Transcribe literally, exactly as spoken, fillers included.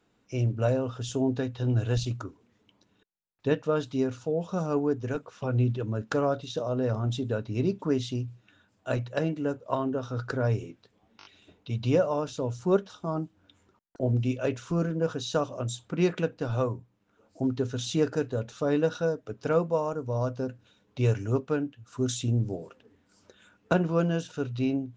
en blygesondheid en risiko. Dit was deur volgehoue druk van die Demokratiese Alliansie dat hierdie kwessie uiteindelik aandag gekry het. Die D A sal voortgaan om die uitvoerende gesag aanspreeklik te hou, om te verseker dat veilige, betroubare water deurlopend voorsien word. Inwoners verdien